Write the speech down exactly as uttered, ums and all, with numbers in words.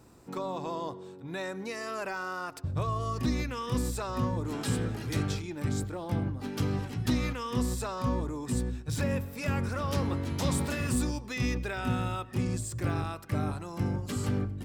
Koho neměl rád? O, dinosaurus, větší než strom. Dinosaurus, řev jak hrom, ostré zuby drápí zkrátka hnus.